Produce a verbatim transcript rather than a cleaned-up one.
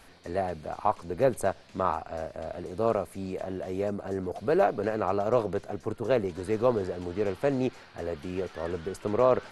اللاعب عقد جلسة مع الإدارة في الأيام المقبلة بناء على رغبة البرتغالي جوزيه جوميز المدير الفني الذي يطالب باستمرار